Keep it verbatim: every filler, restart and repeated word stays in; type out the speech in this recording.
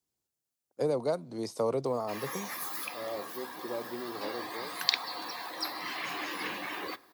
إيه ده بجد بيستوردوا من عندكم؟ آه شُفت بقى الدنيا صغيّرة إزاي؟